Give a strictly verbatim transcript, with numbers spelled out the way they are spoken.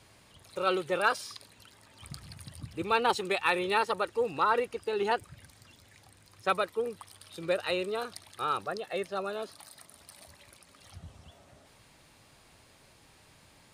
terlalu deras. Di mana sumber airnya, sahabatku? Mari kita lihat, sahabatku, sumber airnya. Ah, banyak air samanya.